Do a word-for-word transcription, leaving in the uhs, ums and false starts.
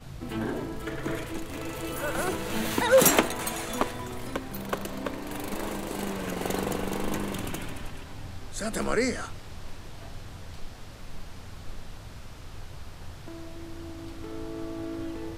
Santa Maria!